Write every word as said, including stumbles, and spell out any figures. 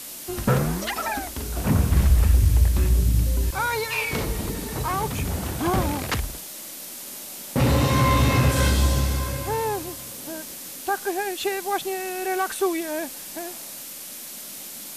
Ouch! Tak się właśnie relaksuję.